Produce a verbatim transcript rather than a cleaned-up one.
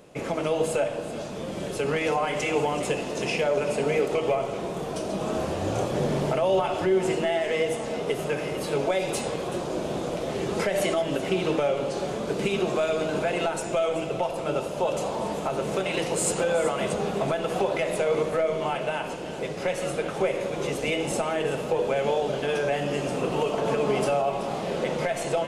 Become an ulcer. It's a real ideal one to, to show. That's a real good one. And all that bruising there is, it's the, it's the weight pressing on the pedal bone. The pedal bone, the very last bone at the bottom of the foot, has a funny little spur on it, and when the foot gets overgrown like that, it presses the quick, which is the inside of the foot where all the nerve endings and the blood capillaries are. It presses on